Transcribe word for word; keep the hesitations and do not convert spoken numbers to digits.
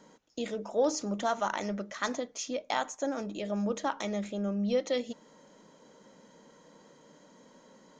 Ihre Großmutter war eine bekannte Tierärztin und ihre Mutter eine renommierte Hygienikerin.